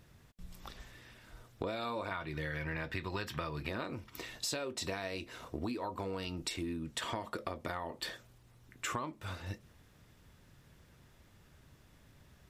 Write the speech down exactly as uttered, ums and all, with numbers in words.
Well, howdy there, Internet people. It's Bo again. So today we are going to talk about Trump